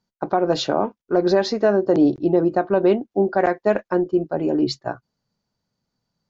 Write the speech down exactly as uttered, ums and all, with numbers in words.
A part d'això, l'exèrcit ha de tenir inevitablement un caràcter antiimperialista.